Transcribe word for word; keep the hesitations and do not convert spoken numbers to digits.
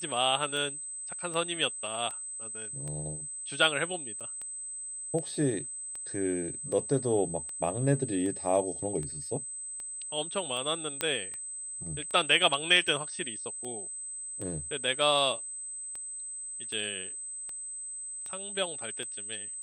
마 하는 착한 선임이었다라는 어, 주장을 해봅니다. 혹시 그 너 때도 막 막내들이 일 다 하고 그런 거 있었어? 엄청 많았는데 응, 일단 내가 막내일 때는 확실히 있었고 응, 근데 내가 이제 상병 달 때쯤에